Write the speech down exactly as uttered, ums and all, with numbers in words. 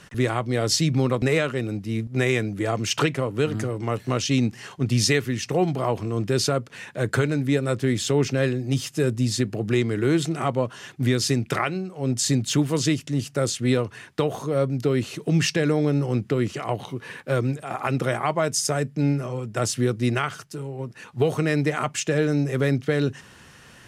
Wir haben ja siebenhundert Näherinnen, die nähen. Wir haben Stricker, Wirker, mhm. Maschinen und die sehr viel Strom brauchen. Und deshalb äh, können wir natürlich so schnell nicht äh, diese Probleme lösen. Aber wir sind dran und sind zuversichtlich, dass wir doch ähm, durch Umstellungen und durch auch ähm, andere Arbeitszeiten, äh, dass wir die Nacht, äh, Wochenende abstellen eventuell.